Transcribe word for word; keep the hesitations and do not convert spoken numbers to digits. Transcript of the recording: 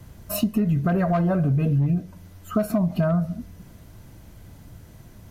Cité du Palais Royal de Belleville, soixante-quinze